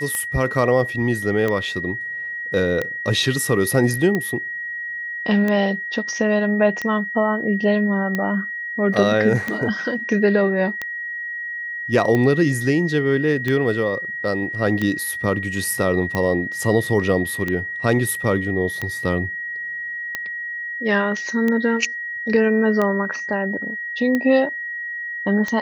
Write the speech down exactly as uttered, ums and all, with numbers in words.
süper kahraman filmi izlemeye başladım. Ee, aşırı sarıyor. Sen izliyor musun? Evet, çok severim. Batman falan izlerim arada. Vurdulu Aynen. kızlı. Güzel oluyor. Ya onları izleyince böyle diyorum acaba ben hangi süper gücü isterdim falan. Sana soracağım bu soruyu. Hangi süper gücün olsun isterdin? Ya sanırım görünmez olmak isterdim. Çünkü e, mesela